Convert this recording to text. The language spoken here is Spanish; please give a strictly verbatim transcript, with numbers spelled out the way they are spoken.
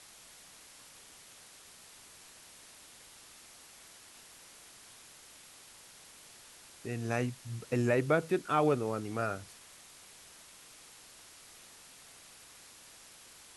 En live, en live action, ah, bueno, animadas.